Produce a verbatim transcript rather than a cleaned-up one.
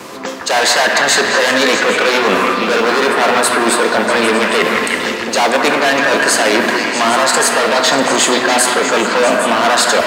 चारशे अठरा शेतकऱ्यांनी एकत्र येऊन Garbhagiri farmers producer company limited जागतिक बँक अर्थसहाय्यित महाराष्ट्र स्पर्धाक्षम कृषी विकास प्रकल्प महाराष्ट्र